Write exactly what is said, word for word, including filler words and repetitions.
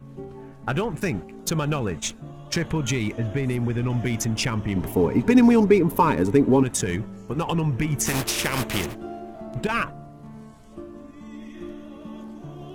I don't think, to my knowledge, Triple G has been in with an unbeaten champion before. He's been in with unbeaten fighters, I think one or two, but not an unbeaten champion. That